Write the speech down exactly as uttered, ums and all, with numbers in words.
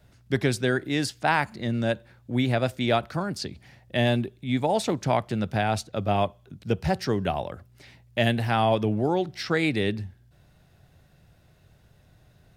because there is fact in that we have a fiat currency. And you've also talked in the past about the petrodollar and how the world traded